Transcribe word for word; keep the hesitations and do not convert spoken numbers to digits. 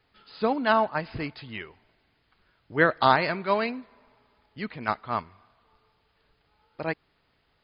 So now I say to you, where I am going, you cannot come. But I